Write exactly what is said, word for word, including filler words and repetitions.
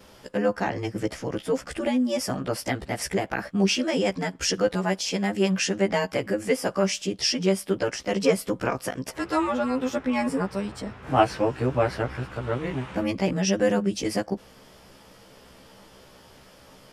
lokalnych wytwórców, które nie są dostępne w sklepach. Musimy jednak przygotować się na większy wydatek w wysokości trzydzieści do czterdziestu procent. To, to może no dużo pieniędzy na to idzie. Masło, kiełbasa, wszystko drogie. Pamiętajmy, żeby robić zakup